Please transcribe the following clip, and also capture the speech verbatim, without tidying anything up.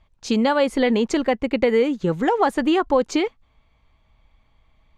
சின்ன வயசுல நீச்சல் கத்துக்கிட்டது எவ்ளோ வசதியா போச்சு.